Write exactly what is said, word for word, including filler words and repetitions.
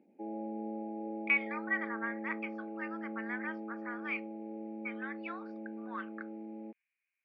El nombre de la banda es un juego de palabras basado en Thelonious Monk.